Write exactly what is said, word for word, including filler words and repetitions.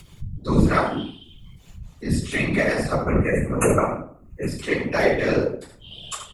दूसरा string character property string title